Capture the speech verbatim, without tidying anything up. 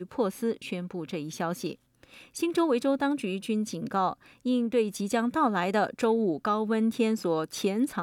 珀斯宣布这一消息。新州维州当局均警告，应对即将到来的周五高温天所潜藏